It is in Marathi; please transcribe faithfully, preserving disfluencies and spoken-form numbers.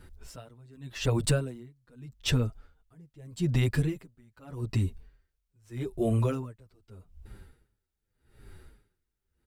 सार्वजनिक शौचालये गलिच्छ आणि त्यांची देखरेख बेकार होती, जे ओंगळ वाटत होतं.